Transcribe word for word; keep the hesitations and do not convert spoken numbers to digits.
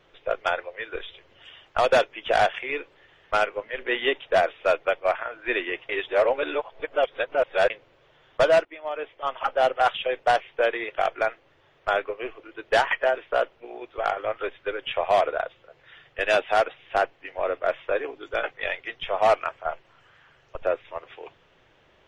مرگ و میر داشتیم، اما در پیک اخیر مرگ و میر به یک درصد و گاهن زیر یک هجدهم لخت درصد و در بیمارستان ها در بخش های بستری قبلا مرگ و میر حدود ده درصد بود و الان رسیده به چهار درصد. یعنی از هر صد بیمار بستری حدودا میانگین چهار نفر متاسفانه فوت.